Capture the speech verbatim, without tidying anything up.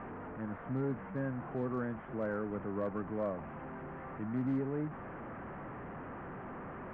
and a smooth, thin quarter-inch layer with a rubber glove. Immediately,